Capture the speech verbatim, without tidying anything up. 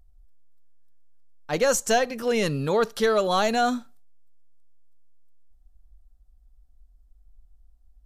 I guess technically in North Carolina.